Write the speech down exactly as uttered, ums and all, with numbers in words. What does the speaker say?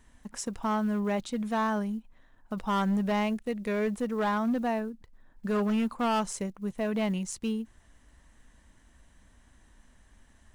Upon the wretched valley, upon the bank that girds it round about, going across it without any speed.